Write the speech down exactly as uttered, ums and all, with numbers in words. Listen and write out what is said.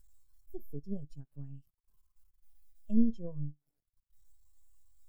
the Video Jug way. Enjoy.